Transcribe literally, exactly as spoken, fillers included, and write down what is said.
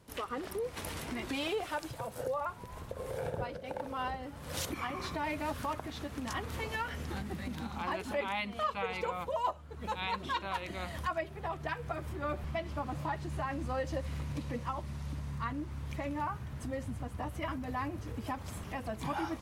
Vorhanden. B habe ich auch vor, weil ich denke mal, Einsteiger, fortgeschrittene Anfänger. Anfänger. Alles Anfänger. Einsteiger. Oh, Einsteiger. Aber ich bin auch dankbar für, wenn ich mal was Falsches sagen sollte, ich bin auch Anfänger, zumindest was das hier anbelangt. Ich habe es erst als Hobby betrieben.